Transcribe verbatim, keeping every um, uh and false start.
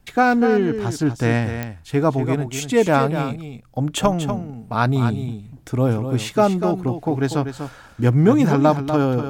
시간을 봤을 때 제가 보기에는 취재량이 엄청, 엄청 많이 들어요. 그 시간도 그렇고 그래서 몇 명이 달라붙어야